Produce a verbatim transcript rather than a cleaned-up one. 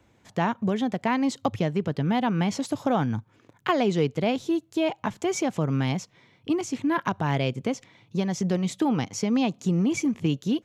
Αυτά μπορείς να τα κάνεις οποιαδήποτε μέρα μέσα στο χρόνο. Αλλά η ζωή τρέχει και αυτές οι αφορμές είναι συχνά απαραίτητες για να συντονιστούμε σε μια κοινή συνθήκη